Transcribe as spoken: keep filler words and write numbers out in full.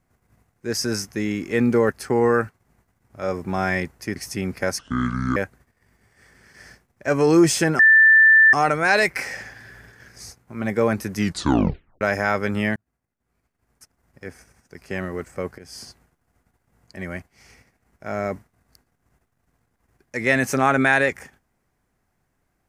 This is the indoor tour of my two sixteen Cascadia Evolution automatic. I'm going to go into detail what I have in here, if the camera would focus. Anyway, uh, again, it's an automatic.